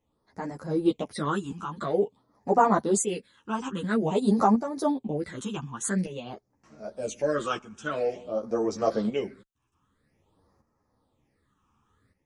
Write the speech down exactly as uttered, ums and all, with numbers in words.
但係佢閱讀咗演講稿，奧巴馬表示內塔尼亞胡喺演講當中冇提出任何新嘅嘢。As far as I can tell, uh, there was nothing new.